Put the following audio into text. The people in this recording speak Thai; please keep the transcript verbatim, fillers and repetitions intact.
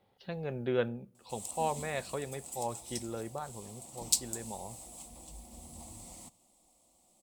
แค่เงินเดือนของพ่อแม่เขายังไม่พอกินเลยบ้านผมยังไม่พอกินเลยหมอ